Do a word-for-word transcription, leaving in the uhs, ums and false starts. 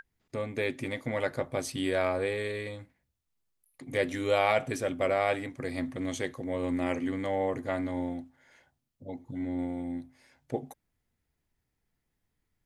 donde tiene como la capacidad de, de ayudar, de salvar a alguien, por ejemplo, no sé, como donarle un órgano o como... po-